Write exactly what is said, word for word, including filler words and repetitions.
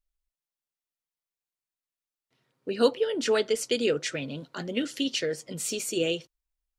We hope you enjoyed this video training on the new features in C C A